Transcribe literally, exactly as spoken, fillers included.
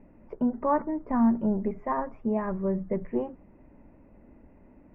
The important town in Bisaltia was the Greek